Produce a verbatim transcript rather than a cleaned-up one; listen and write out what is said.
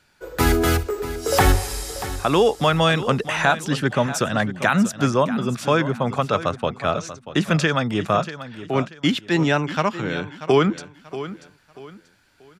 Hallo, moin moin und herzlich willkommen zu einer ganz besonderen Folge vom Konterfei-Podcast. Ich bin Tilman Gebhardt. Und ich bin Jan Karochel. Und?